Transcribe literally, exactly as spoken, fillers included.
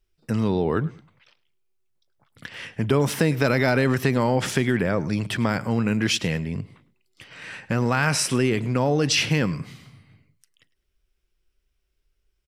in the Lord. And don't think that I got everything all figured out. Lean to my own understanding. And lastly, acknowledge him.